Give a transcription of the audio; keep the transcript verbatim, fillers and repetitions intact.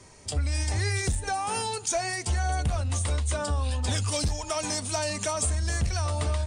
Please don't take your guns to town. Little you not live like a silly clown.